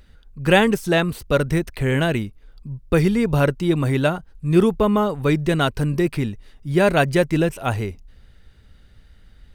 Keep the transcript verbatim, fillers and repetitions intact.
Grand slam स्पर्धेत खेळणारी पहिली भारतीय महिला निरुपमा वैद्यनाथन देखील या राज्यातीलच आहे.